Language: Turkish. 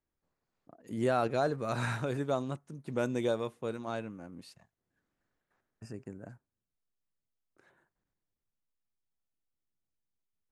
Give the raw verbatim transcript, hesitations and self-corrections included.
Ya galiba öyle bir anlattım ki ben de galiba favorim Iron Man'miş. Bu şekilde.